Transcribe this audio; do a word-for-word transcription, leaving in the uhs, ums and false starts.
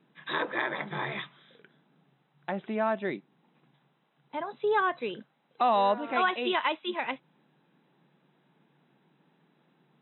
I'm coming for you. I see Audrey. I don't see Audrey. Oh, look, I, oh, I see her. I see her. I